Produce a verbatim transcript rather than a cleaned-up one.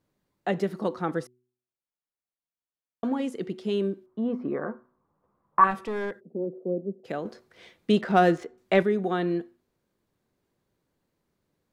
a difficult conversation. In some ways, it became easier after George Floyd was killed because everyone